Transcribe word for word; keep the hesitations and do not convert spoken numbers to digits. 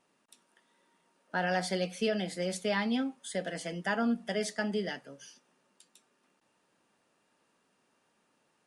Para las elecciones de este año se presentaron tres candidatos.